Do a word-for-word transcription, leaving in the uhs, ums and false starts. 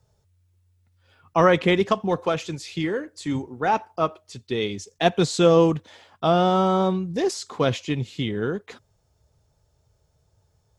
All right, Katie, a couple more questions here to wrap up today's episode. Um, this question here